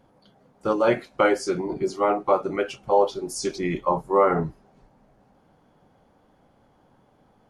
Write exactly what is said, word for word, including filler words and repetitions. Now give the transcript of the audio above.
The lake basin is run by the Metropolitan City of Rome.